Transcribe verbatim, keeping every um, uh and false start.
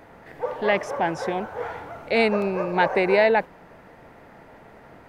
La expansión en materia de la